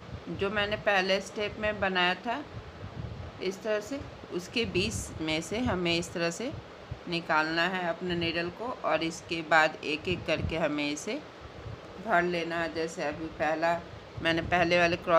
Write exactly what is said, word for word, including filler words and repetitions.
जो मैंने पहले स्टेप में बनाया था इस तरह से, उसके बीच में से हमें इस तरह से निकालना है अपने नीडल को, और इसके बाद एक एक करके हमें इसे भर लेना है। जैसे अभी पहला मैंने पहले वाले क्रॉस